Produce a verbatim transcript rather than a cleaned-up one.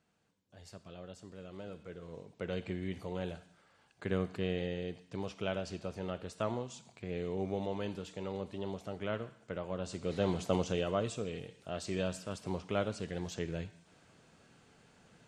Esa palabra sempre dá medo, pero, pero hai que vivir con ela. Creo que temos clara a situación na que estamos, que houve momentos que non o tiñamos tan claro, pero agora sí que o temos. Estamos aí abaixo e as ideas as temos claras e queremos sair dai.